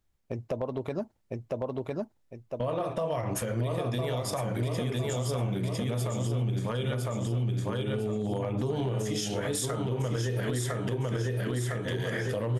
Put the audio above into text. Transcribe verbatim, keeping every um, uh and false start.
انت برضو كده انت برضو كده انت اه لا طبعا في اه امريكا لا الدنيا طبعا في اصعب امريكا بكتير، الدنيا خصوصا اصعب ان في بكتير، ناس عندهم في ناس الفيروس عندهم الفيروس وعندهم مفيش، بحس عندهم وعندهم مبادئ مفيش، بحس كويسه عندهم جدا في مبادئ في كويسه في جدا في حته عندهم احترام